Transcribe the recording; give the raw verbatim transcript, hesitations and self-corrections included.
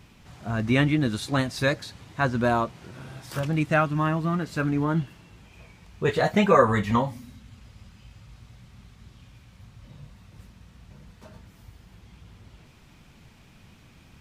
Uh, the engine is a Slant six, has about seventy thousand miles on it, seventy-one, which I think are original.